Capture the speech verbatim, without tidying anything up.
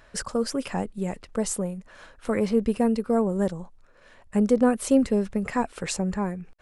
was closely cut yet bristling, for it had begun to grow a little, and did not seem to have been cut for some time.